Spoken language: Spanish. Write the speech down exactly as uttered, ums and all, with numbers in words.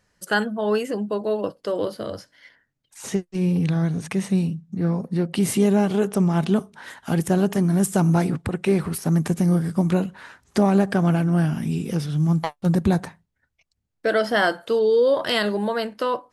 Están hobbies un poco costosos. Sí, la verdad es que sí. Yo, yo quisiera retomarlo. Ahorita lo tengo en stand-by porque justamente tengo que comprar toda la cámara nueva y eso es un montón de plata. Pero, o sea, tú en algún momento